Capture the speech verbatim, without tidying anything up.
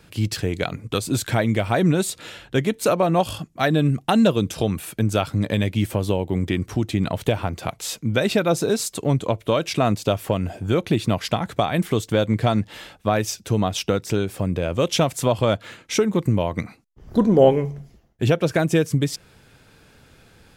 Energieträgern. Das ist kein Geheimnis. Da gibt es aber noch einen anderen Trumpf in Sachen Energieversorgung, den Putin auf der Hand hat. Welcher das ist und ob Deutschland davon wirklich noch stark beeinflusst werden kann, weiß Thomas Stötzl von der Wirtschaftswoche. Schönen guten Morgen. Guten Morgen. Ich habe das Ganze jetzt ein bisschen